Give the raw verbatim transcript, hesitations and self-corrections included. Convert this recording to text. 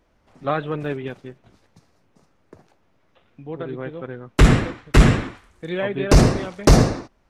last बंदा है भैया पे बोट रिवाइव करेगा रिवाइव दे रहा है यहाँ पे